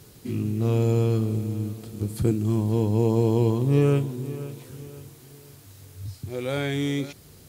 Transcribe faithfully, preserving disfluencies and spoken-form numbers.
لطف نهار عليك